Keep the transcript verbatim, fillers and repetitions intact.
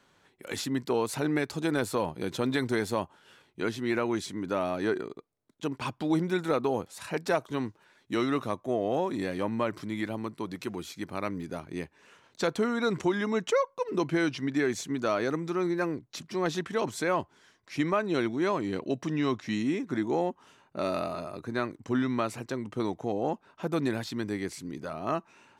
열심히 또 삶의 터전에서 전쟁터에서 열심히 일하고 있습니다. 여, 좀 바쁘고 힘들더라도 살짝 좀 여유를 갖고 예, 연말 분위기를 한번 또 느껴보시기 바랍니다. 예. 자, 토요일은 볼륨을 조금 높여 준비되어 있습니다. 여러분들은 그냥 집중하실 필요 없어요. 귀만 열고요. 예, 오픈 유어 귀 그리고 어, 그냥 볼륨만 살짝 높여놓고 하던 일 하시면 되겠습니다.